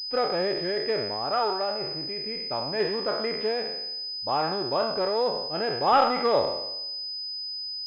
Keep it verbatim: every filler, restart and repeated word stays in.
મિત્ર કહે છે કે મારા ઓરડાની સ્થિતિથી તમને શું તકલીફ છે? બારણું બંધ કરો અને બહાર નીકળો.